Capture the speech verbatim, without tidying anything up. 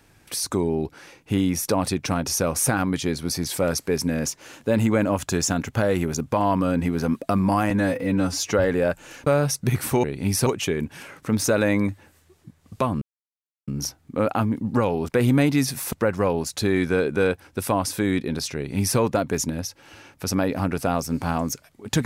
school. He started trying to sell sandwiches, was his first business. Then he went off to Saint-Tropez. He was a barman. He was a, a miner in Australia. First big fortune, he sold fortune from selling buns. I mean, rolls. But he made his bread rolls to the, the, the fast food industry. He sold that business for some eight hundred thousand pounds. It took